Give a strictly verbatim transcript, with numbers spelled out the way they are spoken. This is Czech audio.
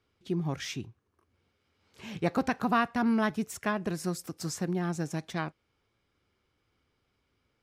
tím horší. Jako taková ta mladická drzost, to, co jsem měla ze začátku.